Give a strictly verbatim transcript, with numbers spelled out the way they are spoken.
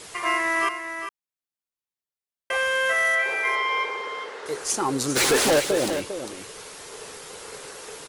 It sounds a little bit more horny.